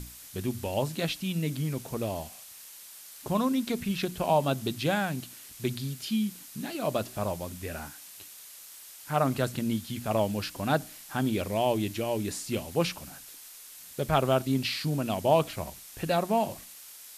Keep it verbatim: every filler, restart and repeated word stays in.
بدو بازگشتی نگین و کلاه. کنون این که پیش تو آمد به جنگ، به گیتی نیابد فراوان درنگ. هر آن کس که نیکی فراموش کند، همی رای جای سیاوش کند. به پروردین شوم ناباک را پدروار،